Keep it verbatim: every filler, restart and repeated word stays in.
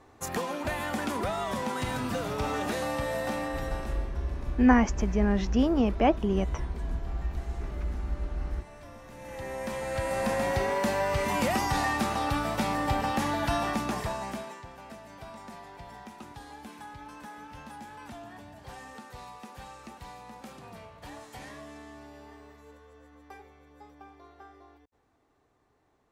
Настя, день рождения, пять лет.